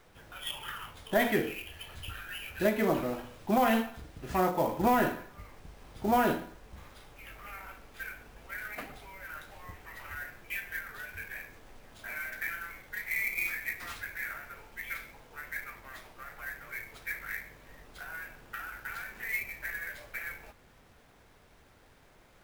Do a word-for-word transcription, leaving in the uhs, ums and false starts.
Thank you. Thank you, my brother. Good morning. The final call. Good morning. Good morning.